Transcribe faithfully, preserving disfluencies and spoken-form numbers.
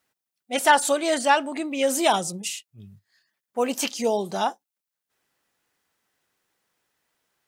Mesela Soli Özel bugün bir yazı yazmış. Hmm. Politik yolda.